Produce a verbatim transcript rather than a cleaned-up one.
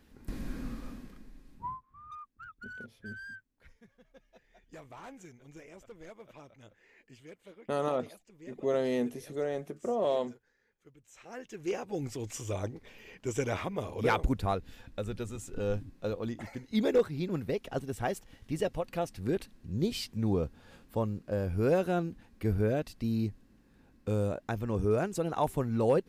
Ja, Wahnsinn, unser erster Werbepartner. Ich werde verrückt. No, no, sicuramente, sicuramente, però... Für bezahlte Werbung sozusagen, das ist ja der Hammer, oder? Ja, brutal. Also das ist, äh, also Olli, ich bin immer noch hin und weg. Also das heißt, dieser Podcast wird nicht nur von äh, Hörern gehört, die äh, einfach nur hören, sondern auch von Leuten,